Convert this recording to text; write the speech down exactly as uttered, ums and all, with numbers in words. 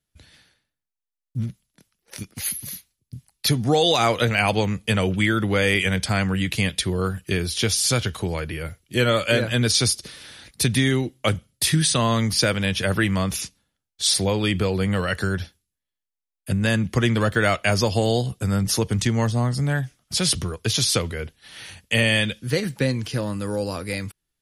to roll out an album in a weird way in a time where you can't tour is just such a cool idea, you know, and, yeah. and it's just to do a two song seven inch every month, slowly building a record and then putting the record out as a whole and then slipping two more songs in there. It's just brutal. It's just so good. And they've been killing the rollout game.